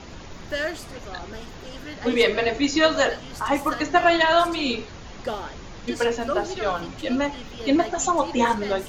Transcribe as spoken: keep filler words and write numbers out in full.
Muy bien, beneficios de... Ay, ¿por qué está rayado mi, mi presentación? ¿Quién me, quién me está saboteando aquí?